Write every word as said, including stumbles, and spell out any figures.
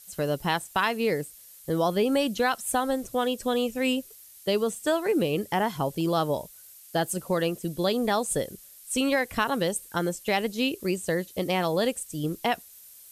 for the past five years, and while they may drop some in twenty twenty-three, they will still remain at a healthy level. That's according to Blaine Nelson, senior economist on the strategy, research, and analytics team at